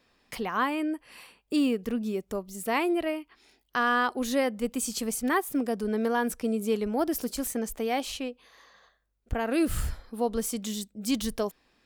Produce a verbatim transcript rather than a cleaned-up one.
Klein и другие топ-дизайнеры. А уже в две тысячи восемнадцатом году на Миланской неделе моды случился настоящий прорыв в области диджитал.